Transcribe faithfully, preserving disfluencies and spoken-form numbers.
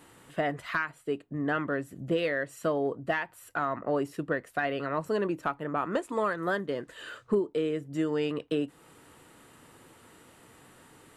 fantastic numbers there. So that's um, always super exciting. I'm also going to be talking about Miss Lauren London, who is doing a